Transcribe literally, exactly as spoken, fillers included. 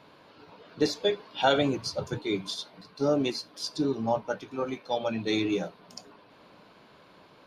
Despite having its advocates, the term is still not particularly common in the area.